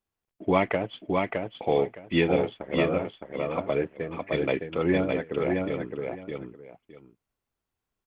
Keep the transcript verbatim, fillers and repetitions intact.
huacas, huacas o piedras sagradas aparecen en la historia de la creación.